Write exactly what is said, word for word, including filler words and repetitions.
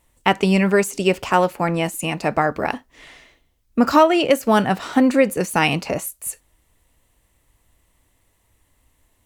at the University of California, Santa Barbara. Macaulay is one of hundreds of scientists